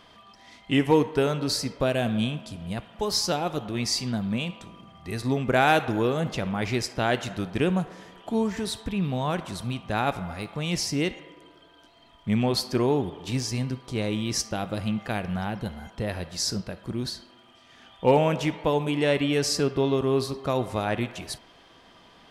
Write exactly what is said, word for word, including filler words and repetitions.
E voltando-se para mim, que me apossava do ensinamento, deslumbrado ante a majestade do drama, cujos primórdios me davam a reconhecer, me mostrou, dizendo que aí estava reencarnada na terra de Santa Cruz, onde palmilharia seu doloroso calvário de